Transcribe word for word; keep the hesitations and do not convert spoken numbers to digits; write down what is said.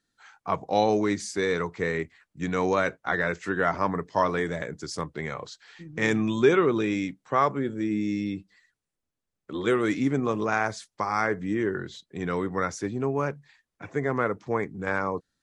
I've always said, okay, you know what? I got to figure out how I'm going to parlay that into something else. Mm-hmm. And literally, probably the, literally even the last five years, you know, when I said, you know what? I think I'm at a point now